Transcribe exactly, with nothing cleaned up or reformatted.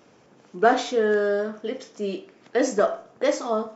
blusher, lipstick. That's the that's all.